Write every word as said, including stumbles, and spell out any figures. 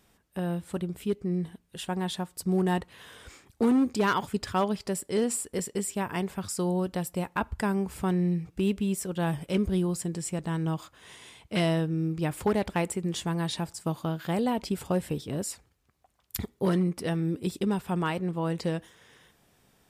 äh, vor dem vierten Schwangerschaftsmonat. Und ja, auch wie traurig das ist, es ist ja einfach so, dass der Abgang von Babys oder Embryos sind es ja dann noch, ähm, ja vor der dreizehnten Schwangerschaftswoche relativ häufig ist. Und ähm, ich immer vermeiden wollte,